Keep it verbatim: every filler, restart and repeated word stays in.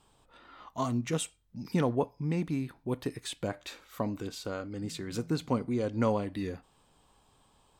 on just, you know, what maybe what to expect from this uh, miniseries. At this point, we had no idea.